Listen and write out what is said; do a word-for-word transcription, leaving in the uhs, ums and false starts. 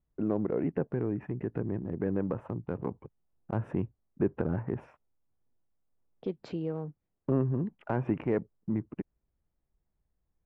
el nombre ahorita, pero dicen que también ahí venden bastante ropa. Así, de trajes. Qué chido. Ujú. Así que mi